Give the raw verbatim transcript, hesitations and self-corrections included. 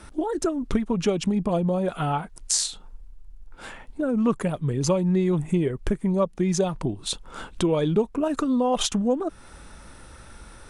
Why don't people judge me by my acts? You know, look at me as I kneel here picking up these apples. Do I look like a lost woman?